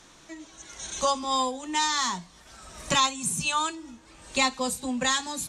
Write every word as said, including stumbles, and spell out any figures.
Como una tradición que acostumbramos